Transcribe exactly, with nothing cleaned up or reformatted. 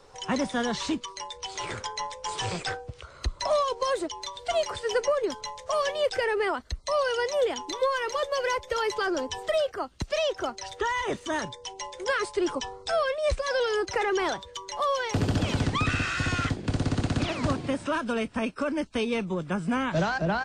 Ajde sada šit. O Bože, Striko se zabunio. Ovo nije karamela, ovo je vanilija. Moram odmah vratiti ovaj sladoled. Striko, Striko. Šta je sad? Znaš Striko, ovo nije sladoled od karamele. Ovo je... Jebo te sladoled, taj korne te jebo, da znaš. Ra, ra.